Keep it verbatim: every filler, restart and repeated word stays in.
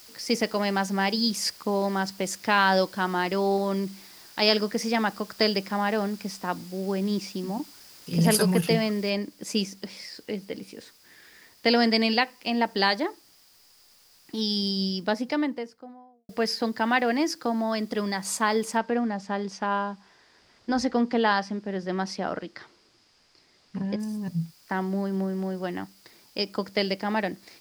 si se come más marisco, más pescado, camarón. Hay algo que se llama cóctel de camarón, que está buenísimo. Que es algo que te venden, sí, es, es delicioso. Te lo venden en la, en la playa y básicamente es como, pues son camarones como entre una salsa, pero una salsa, no sé con qué la hacen, pero es demasiado rica. Ah. Está muy, muy, muy bueno. El cóctel de camarón.